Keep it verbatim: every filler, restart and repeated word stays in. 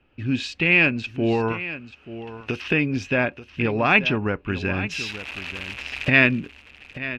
who stands for, stands for the things that the things Elijah, that represents, Elijah represents, and and